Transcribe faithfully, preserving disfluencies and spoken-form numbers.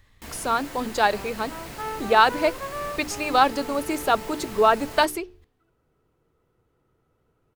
ਨੁਕਸਾਨ ਪਹੁੰਚਾ ਰਹੇ ਹਨ। ਯਾਦ ਹੈ ਪਿਛਲੀ ਵਾਰ ਜਦੋਂ ਅਸੀਂ ਸਭ ਕੁਝ ਗੁਆ ਦਿੱਤਾ ਸੀ?